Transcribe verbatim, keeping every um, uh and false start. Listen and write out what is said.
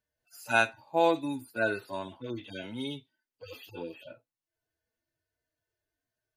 صدها دوست در رسانه‌های جمعی داشته باشد.